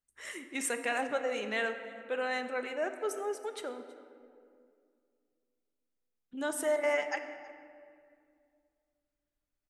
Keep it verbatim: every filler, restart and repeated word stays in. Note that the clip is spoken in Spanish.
y sacar algo de dinero, pero en realidad pues no es mucho. No sé,